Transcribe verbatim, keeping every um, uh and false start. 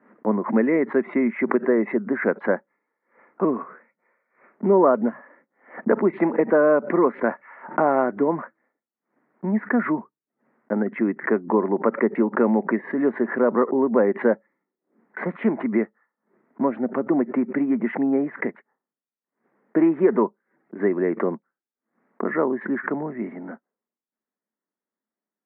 Он ухмыляется, все еще пытаясь отдышаться. Ух, ну ладно. Допустим, это просто. А дом? Не скажу. Она чует, как к горлу подкатил комок из слез и храбро улыбается. Зачем тебе? Можно подумать, ты приедешь меня искать. Приеду, заявляет он. Пожалуй, слишком уверенно.